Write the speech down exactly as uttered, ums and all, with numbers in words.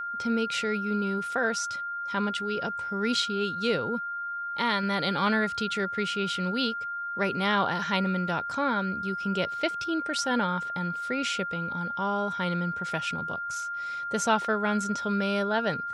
to make sure you knew first how much we appreciate you, and that in honor of Teacher Appreciation Week, right now at Heinemann dot com, you can get fifteen percent off and free shipping on all Heinemann professional books. This offer runs until May eleventh.